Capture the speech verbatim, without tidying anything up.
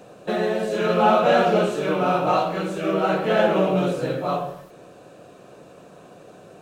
Sur la berge, sur la barque, sur laquelle on ne sait pas